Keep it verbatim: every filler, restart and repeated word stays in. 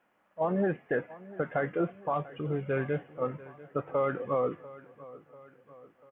On his death, the titles passed to his eldest son, the third Earl.